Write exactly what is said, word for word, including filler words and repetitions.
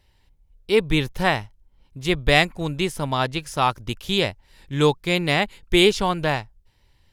एह् बिरथा ऐ जे बैंक उं'दी समाजिक साख दिक्खियै लोकें नै पेश औंदा ऐ।